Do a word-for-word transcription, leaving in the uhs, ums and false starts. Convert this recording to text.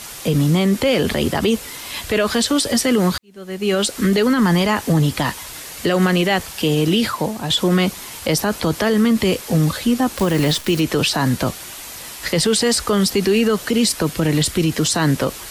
eminente, el rey David. Pero Jesús es el ungido de Dios de una manera única. La humanidad que el Hijo asume está totalmente ungida por el Espíritu Santo. Jesús es constituido Cristo por el Espíritu Santo.